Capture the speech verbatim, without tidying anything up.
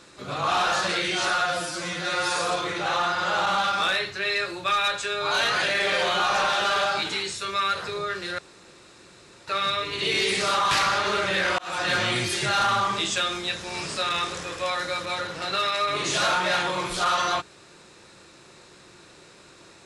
Maitreya uvacha iti samatur niratam isham yapumsam varga vardhanam